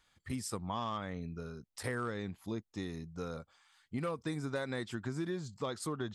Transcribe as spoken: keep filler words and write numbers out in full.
peace of mind, the terror inflicted, the, you know, things of that nature, because it is like sort of